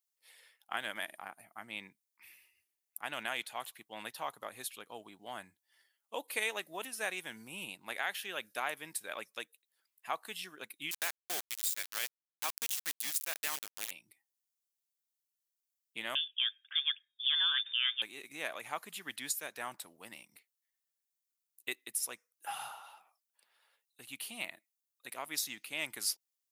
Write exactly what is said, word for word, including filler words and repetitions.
I know, man. I, I mean, I know now you talk to people and they talk about history like, oh, we won. Okay, like what does that even mean? Like actually like dive into that. Like like how could you like use that goal you just said, right? How could you reduce that down to winning? You know? Like yeah, like how could you reduce that down to winning? It it's like uh, like you can't. Like obviously you can because